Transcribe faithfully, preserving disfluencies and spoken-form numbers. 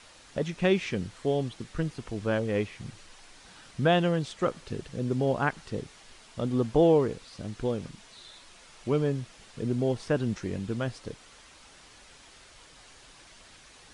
Education forms the principal variation. Men are instructed in the more active and laborious employments, women in the more sedentary and domestic.